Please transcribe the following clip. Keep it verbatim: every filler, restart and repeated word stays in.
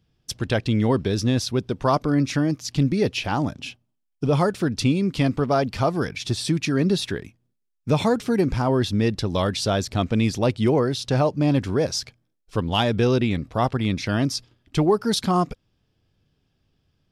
Protecting your business with the proper insurance can be a challenge. The Hartford team can provide coverage to suit your industry. The Hartford empowers mid to large-size companies like yours to help manage risk, from liability and property insurance to workers' comp